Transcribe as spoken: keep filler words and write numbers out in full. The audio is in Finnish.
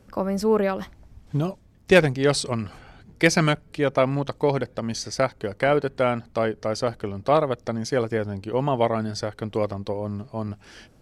kovin suuri ole. No tietenkin, jos on kesämökkiä tai muuta kohdetta, missä sähköä käytetään tai, tai sähköllä on tarvetta, niin siellä tietenkin omavarainen sähkön tuotanto on, on